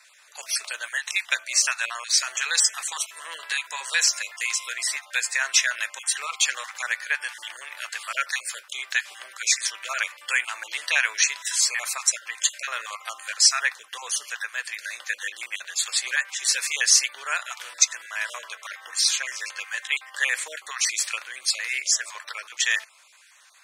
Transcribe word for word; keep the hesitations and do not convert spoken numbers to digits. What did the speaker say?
opt sute de metri pe pista de la Los Angeles a fost unul de poveste, de istorisit peste ani și ani nepoților celor care cred în minuni adevărate înfăptuite cu muncă și sudoare. Doina Melinte a reușit să ia fața principalelor adversare cu două sute de metri înainte de linia de sosire și să fie sigură, atunci când mai erau de parcurs șaizeci de metri, că efortul și străduința ei se vor traduce